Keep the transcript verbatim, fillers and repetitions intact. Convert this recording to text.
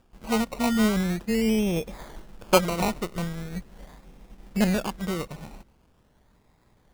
เพราะข้อมูลที่ส่งมาล่าสุดมันมันไม่อัปเดต